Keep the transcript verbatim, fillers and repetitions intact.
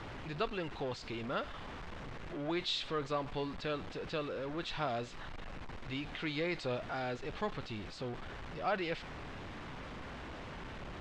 the doubling call schema, which for example tell tell uh, which has the creator as a property. So the I D F